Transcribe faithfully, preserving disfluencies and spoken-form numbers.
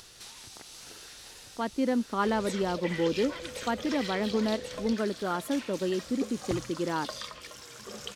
பத்திரம் காலாவதியாகும் போது பத்திர வழங்குனர் உங்களுக்கு அசல் தொகையை திருப்பிச் செலுத்துகிறார்.